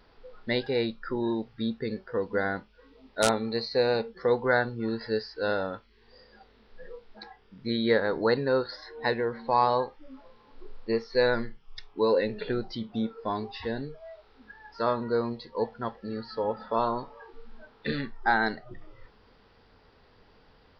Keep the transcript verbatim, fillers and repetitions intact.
make a cool beeping program. Um, this uh, program uses uh, the uh, Windows header file. This um, will include the beep function. So I'm going to open up a new source file and